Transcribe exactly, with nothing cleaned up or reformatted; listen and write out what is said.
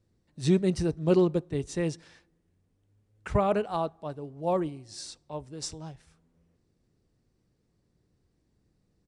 Zoom into that middle bit there. It says, crowded out by the worries of this life.